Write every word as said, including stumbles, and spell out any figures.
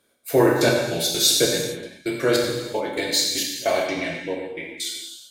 For examples, the spelling "the present" or against discharging employees.